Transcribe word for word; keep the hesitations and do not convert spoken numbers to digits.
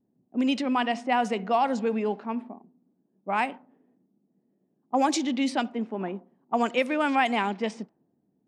And we need to remind ourselves that God is where we all come from, right? I want you to do something for me. I want everyone right now just to